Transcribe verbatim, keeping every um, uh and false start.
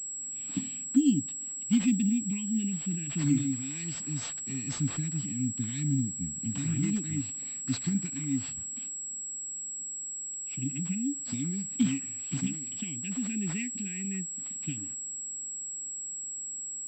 Gut. Wie viele Minuten brauchen wir noch für der Atelier? Unser Reis ist, äh, ist fertig in drei Minuten. Und dann drei Minuten. Eigentlich, ich könnte eigentlich... Schon anfangen? Sollen wir? Ich, ich mach, schau, das ist eine sehr kleine Flamme.